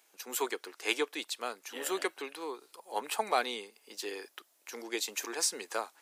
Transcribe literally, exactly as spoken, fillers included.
중소기업들, 대기업도 있지만 중소기업들도 예. 엄청 많이 이제 중국에 진출을 했습니다.